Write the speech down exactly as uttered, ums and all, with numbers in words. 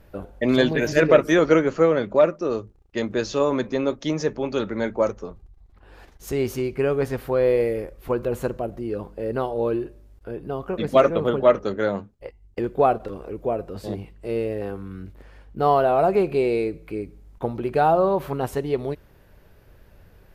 En el tercer partido, creo que fue en el cuarto, que empezó metiendo quince puntos del primer cuarto. Sí, sí, creo que ese fue, fue el tercer partido. Eh, no, o el, eh, no, creo que El sí, cuarto creo que fue el fue el, cuarto, creo. eh, el cuarto, el cuarto, Sí. sí. Eh, no, la verdad que, que, que complicado, fue una serie muy